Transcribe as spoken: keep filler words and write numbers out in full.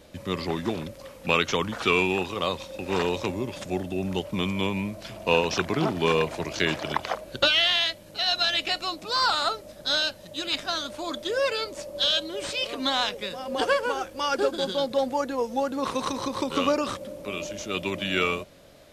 Niet meer zo jong, maar ik zou niet uh, graag uh, gewurgd worden omdat men uh, uh, zijn bril uh, vergeten is. Uh, uh, maar ik heb een plan. Uh, jullie gaan voortdurend uh, muziek maken. Maar, maar, maar, maar dan, dan, dan worden we, worden we ge, ge, ge, gewurgd. Ja, precies, uh, door die... Uh,